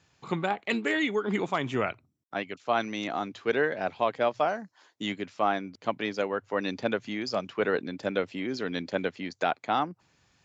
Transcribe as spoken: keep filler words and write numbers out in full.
Welcome back. And Barry, where can people find you at? Uh, you could find me on Twitter at Hawk Hellfire. You could find companies I work for, Nintendo Fuse, on Twitter at Nintendo Fuse or Nintendo Fuse dot com.